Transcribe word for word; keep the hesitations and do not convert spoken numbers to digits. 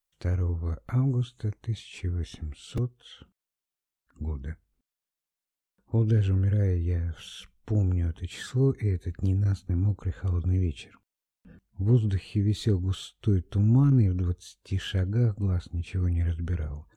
второго августа тысяча восемьсот года. Вот даже умирая, я вспомню это число и этот ненастный, мокрый, холодный вечер. В воздухе висел густой туман, и в двадцати шагах глаз ничего не разбирал.